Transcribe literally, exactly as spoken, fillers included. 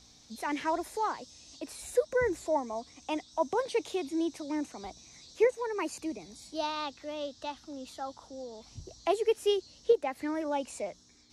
on how to fly. It's super informal, and a bunch of kids need to learn from it. Here's one of my students. Yeah, great. Definitely so cool. As you can see, he definitely likes it.